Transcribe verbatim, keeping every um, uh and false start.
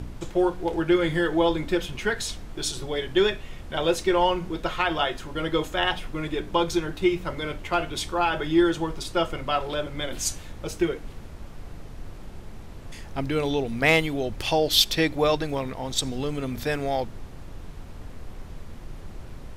Support what we're doing here at Welding Tips and Tricks. This is the way to do it. Now let's get on with the highlights. We're going to go fast. We're going to get bugs in our teeth. I'm going to try to describe a year's worth of stuff in about eleven minutes. Let's do it. I'm doing a little manual pulse TIG welding on, on some aluminum thin wall